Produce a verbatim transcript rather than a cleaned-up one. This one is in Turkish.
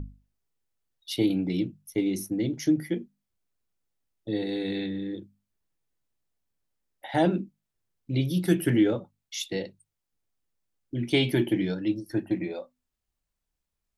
şeyindeyim, seviyesindeyim. Çünkü e, hem ligi kötülüyor, işte ülkeyi kötülüyor, ligi kötülüyor.